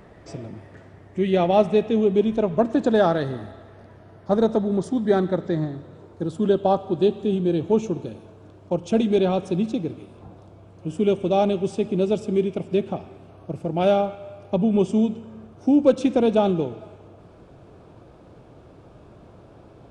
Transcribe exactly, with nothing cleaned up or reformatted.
जो ये आवाज़ देते हुए मेरी तरफ बढ़ते चले आ रहे हैं। हज़रत अबू मसूद बयान करते हैं कि रसूल पाक को देखते ही मेरे होश उड़ गए और छड़ी मेरे हाथ से नीचे गिर गई। रसूल खुदा ने गुस्से की नज़र से मेरी तरफ देखा और फरमाया, अबू मसूद खूब अच्छी तरह जान लो